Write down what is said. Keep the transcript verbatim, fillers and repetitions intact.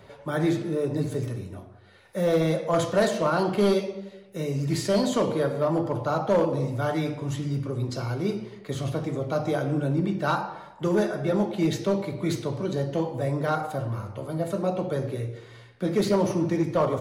magari eh, nel feltrino. Eh, ho espresso anche eh, il dissenso che avevamo portato nei vari consigli provinciali, che sono stati votati all'unanimità, dove abbiamo chiesto che questo progetto venga fermato. Venga fermato perché? Perché siamo su un territorio